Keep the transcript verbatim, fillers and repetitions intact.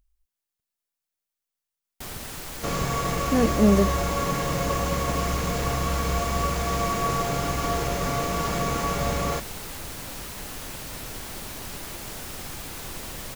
那你的